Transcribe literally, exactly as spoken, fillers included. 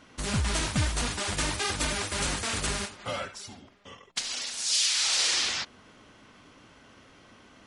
Axel.